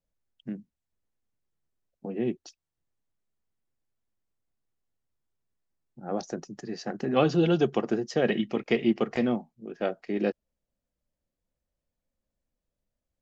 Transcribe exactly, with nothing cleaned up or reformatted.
Mm. Oye, ah, bastante interesante. No, eso de los deportes es chévere. ¿Y por qué, y por qué no? O sea, que la...